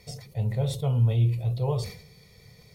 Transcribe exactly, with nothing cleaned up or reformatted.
and custom make a toast